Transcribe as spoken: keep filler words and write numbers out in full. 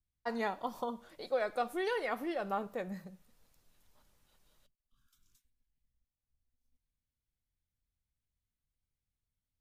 아니야. 어, 이거 약간 훈련이야, 훈련, 나한테는.